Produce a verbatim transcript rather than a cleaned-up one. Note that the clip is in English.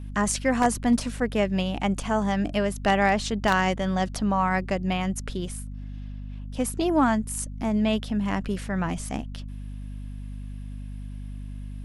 Ask your husband to forgive me, and tell him it was better I should die than live to mar a good man's peace. Kiss me once, and make him happy for my sake."